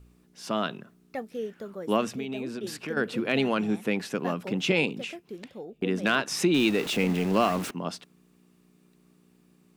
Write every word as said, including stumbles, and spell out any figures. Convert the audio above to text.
Son. Love's meaning is obscure to anyone who thinks that love can change. He does not see that changing love must